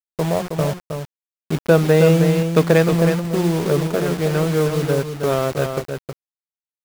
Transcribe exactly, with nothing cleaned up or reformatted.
E também tô querendo muito. Eu nunca joguei nenhum jogo dessa. dessa